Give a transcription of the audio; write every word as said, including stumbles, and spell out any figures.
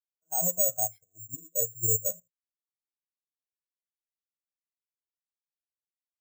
Tava pela caixa, o Bruno estava segurando ela.